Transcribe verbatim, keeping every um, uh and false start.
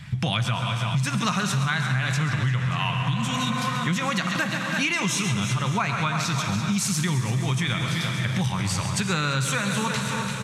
不好意思啊，你真的不知道它是从哪哪台车揉一揉的啊？比如说呢，有些人会讲，对，一六十五呢，它的外观是从一四十六揉过去的。哎，不好意思哦，这个虽然说